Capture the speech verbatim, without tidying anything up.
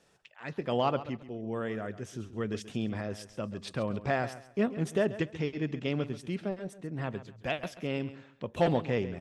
I think a lot of people worried, all right, this is where this team has stubbed its toe in the past. You know, instead dictated the game with its defense, didn't have its best game, but Paul Mulcahy, man,